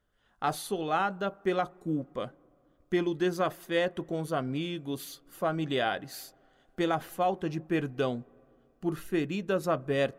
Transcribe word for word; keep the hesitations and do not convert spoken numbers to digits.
assolada pela culpa, pelo desafeto com os amigos, familiares, pela falta de perdão, por feridas abertas,